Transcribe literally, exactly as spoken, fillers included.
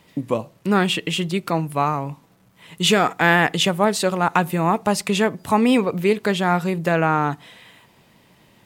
Ou pas? Non, je, je dis qu'on vole. Je, euh, je vole sur l'avion parce que la première ville que j'arrive de la...